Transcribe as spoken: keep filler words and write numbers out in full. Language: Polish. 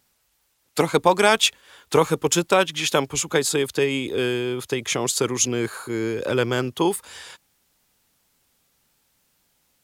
trochę pograć, trochę poczytać, gdzieś tam poszukać sobie w tej, w tej książce różnych elementów.